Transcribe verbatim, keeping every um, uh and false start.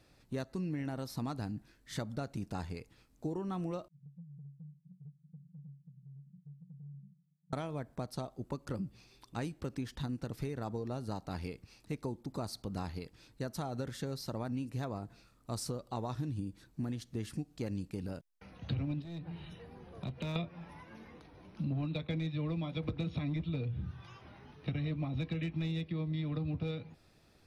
यातून मिळणारं समाधान शब्दातीत आहे. कोरोनामुळं फराळ वाटपाचा उपक्रम आई प्रतिष्ठानतर्फे राबवला जात आहे. हे कौतुकास्पद आहे. याचा आदर्श सर्वांनी घ्यावा असं आवाहनही मनीष देशमुख यांनी केलं. खरं म्हणजे आता मोहन काकांनी जेवढं माझ्याबद्दल सांगितलं, खरं हे माझं क्रेडिट नाही आहे किंवा मी एवढं मोठं